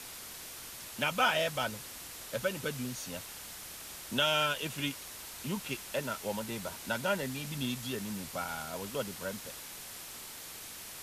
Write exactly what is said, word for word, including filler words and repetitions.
na ba eba no e fa nipa dunsia na efiri U K ena wo mo de ba na Ghana ni bi na edi ani mu pa wo do de prempe